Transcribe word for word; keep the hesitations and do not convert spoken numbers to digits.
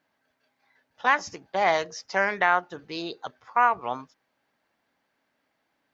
Plastic bags turned out to be a problem.